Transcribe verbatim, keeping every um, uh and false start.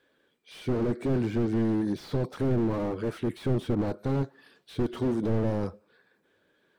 sur lequel je vais centrer ma réflexion de ce matin se trouve dans la